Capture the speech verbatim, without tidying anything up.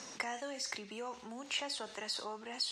Cado escribió muchas otras obras